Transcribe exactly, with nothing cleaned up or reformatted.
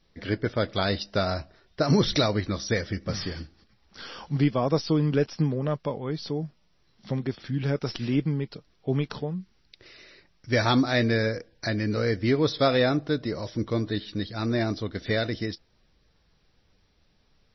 Grippevergleich, da, da muss, glaube ich, noch sehr viel passieren. Und wie war das so im letzten Monat bei euch so, vom Gefühl her, das Leben mit Omikron? Wir haben eine, eine neue Virusvariante, die offenkundig nicht annähernd so gefährlich ist